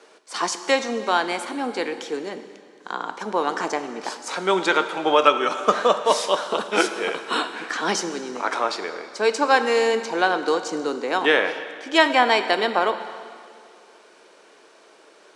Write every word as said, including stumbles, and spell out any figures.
사십 대 중반의 삼형제를 키우는 아, 평범한 가장입니다. 삼형제가 평범하다고요? 예. 강하신 분이네요. 아, 강하시네요. 예. 저희 처가는 전라남도 진도인데요. 예. 특이한 게 하나 있다면 바로